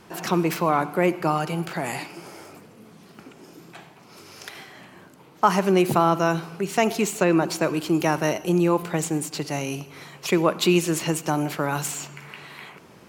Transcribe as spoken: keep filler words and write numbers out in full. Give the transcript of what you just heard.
Let's come before our great God in prayer. Our Heavenly Father, we thank you so much that we can gather in your presence today through what Jesus has done for us.